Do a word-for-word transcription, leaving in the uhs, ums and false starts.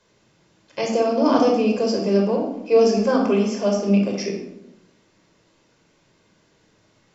as there were no other vehicles available he was given a police hearse to make a trip